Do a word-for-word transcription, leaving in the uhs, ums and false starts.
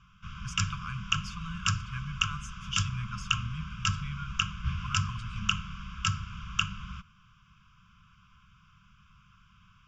Es gibt auch einen Putzverleih auf Campingplatz, verschiedene Gastronomiebetriebe und ein Autokino.